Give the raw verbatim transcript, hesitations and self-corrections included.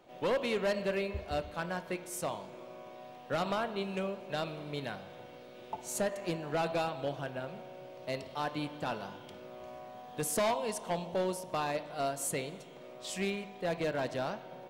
will be rendering a Carnatic song, Rama Ninnu Namina, set in Raga Mohanam and Adi Tala. The song is composed by a saint, Sri Tyagaraja,